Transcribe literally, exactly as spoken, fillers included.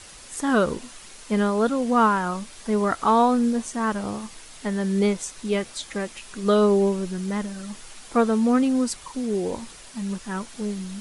So, in a little while, they were all in the saddle, and the mist yet stretched low over the meadow, for the morning was cool and without wind.